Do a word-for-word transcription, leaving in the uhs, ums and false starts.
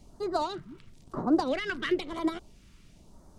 いいぞ。今度はオラの番だからな。